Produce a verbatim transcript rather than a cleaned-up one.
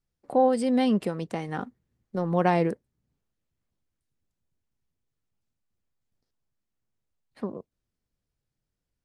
工事免許みたいなのもらえる。そう。